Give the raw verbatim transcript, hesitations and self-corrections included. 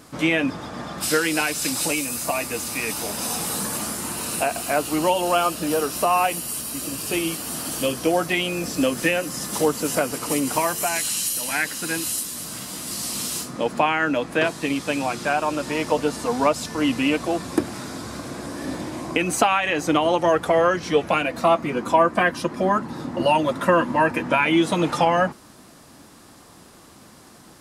Again, very nice and clean inside this vehicle. As we roll around to the other side, you can see no door dings, no dents. Of course, this has a clean Carfax, no accidents, no fire, no theft, anything like that on the vehicle. This is a rust-free vehicle. Inside, as in all of our cars, you'll find a copy of the Carfax report along with current market values on the car.